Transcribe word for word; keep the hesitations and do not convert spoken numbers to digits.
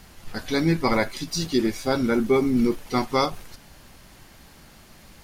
Acclamé par la critique et les fans, l'album n'obtint pas